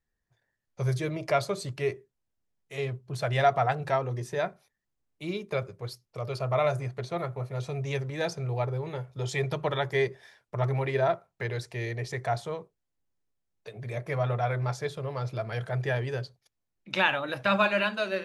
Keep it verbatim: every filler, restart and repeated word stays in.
Entonces yo en mi caso sí que eh, pulsaría la palanca o lo que sea y trato, pues, trato de salvar a las diez personas, porque al final son diez vidas en lugar de una. Lo siento por la que, por la que morirá, pero es que en ese caso tendría que valorar más eso, ¿no? Más la mayor cantidad de vidas. Claro, lo estás valorando desde